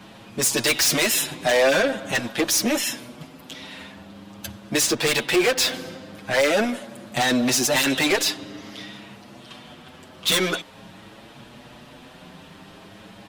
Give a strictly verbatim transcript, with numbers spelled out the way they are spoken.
Mister Dick Smith, A O and Pip Smith, Mister Peter Piggott, A M and Missus Anne Piggott, Jim